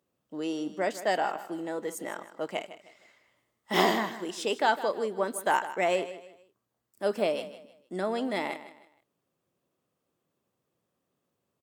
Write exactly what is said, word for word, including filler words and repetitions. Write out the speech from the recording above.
We brush that off. We know this now. Okay. We shake off what we once thought, right? Okay, knowing that